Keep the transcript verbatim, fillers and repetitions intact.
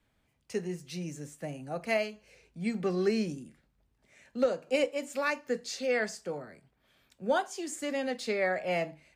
to this Jesus thing, okay? You believe. Look, it, it's like the chair story. Once you sit in a chair and